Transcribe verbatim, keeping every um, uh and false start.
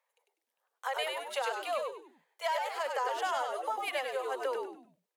અને હું જાગ્યો ત્યારે હતાશા અનુભવી રહ્યો હતો.